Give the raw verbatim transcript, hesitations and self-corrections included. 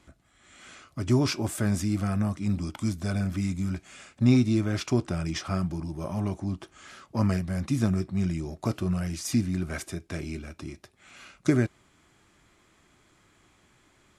A gyors offenzívának indult küzdelem végül négy éves totális háborúba alakult, amelyben tizenöt millió katona és civil vesztette életét. Követ